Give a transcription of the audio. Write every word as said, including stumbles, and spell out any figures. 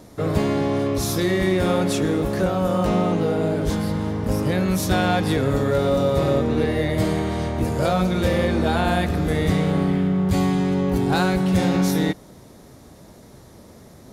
See your true colors inside you're ugly. You're ugly like me. I can see